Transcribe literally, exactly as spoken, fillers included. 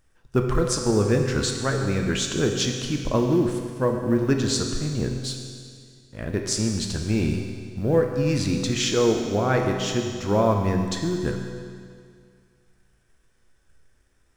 The principle of interest, rightly understood, should keep aloof from religious opinions, and it seems to me more easy to show why it should draw men to them.